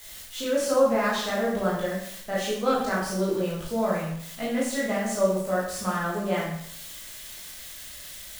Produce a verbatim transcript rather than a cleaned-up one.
She was so abashed at her blunder that she looked absolutely imploring, and Mister Dennis Oglethorpe smiled again.